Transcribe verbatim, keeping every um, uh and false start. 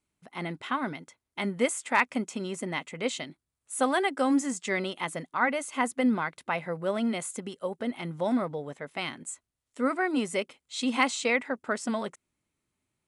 and empowerment, and this track continues in that tradition. Selena Gomez's journey as an artist has been marked by her willingness to be open and vulnerable with her fans. Through her music, she has shared her personal experiences